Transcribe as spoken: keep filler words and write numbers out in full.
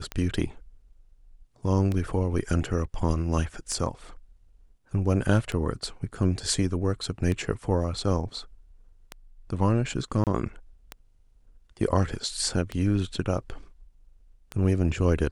is beauty, long before we enter upon life itself, and when afterwards we come to see the works of nature for ourselves, the varnish is gone. The artists have used it up, and we've enjoyed it